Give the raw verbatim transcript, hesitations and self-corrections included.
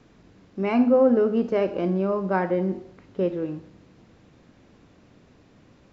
Mango Logitech and Neo Garden Catering